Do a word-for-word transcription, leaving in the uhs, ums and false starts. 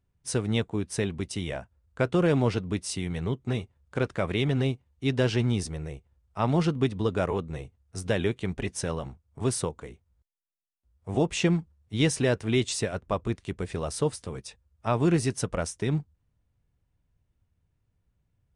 в некую цель бытия, которая может быть сиюминутной, кратковременной и даже низменной, а может быть благородной, с далеким прицелом, высокой. В общем, если отвлечься от попытки пофилософствовать, а выразиться простым